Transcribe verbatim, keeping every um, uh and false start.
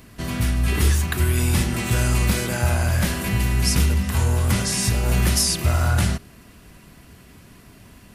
With green velvet eyes and a poor sun smile.